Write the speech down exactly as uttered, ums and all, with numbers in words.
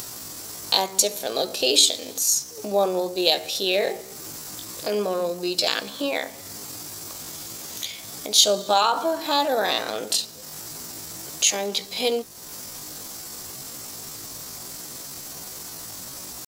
at different locations. One will be up here, and one will be down here. And she'll bob her head around, trying to pin